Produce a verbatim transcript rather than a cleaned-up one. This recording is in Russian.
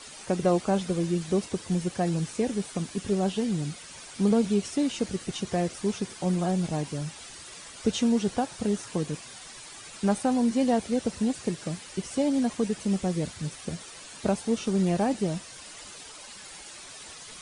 когда у каждого есть доступ к музыкальным сервисам и приложениям, многие все еще предпочитают слушать онлайн-радио. Почему же так происходит? На самом деле ответов несколько, и все они находятся на поверхности. Прослушивание радио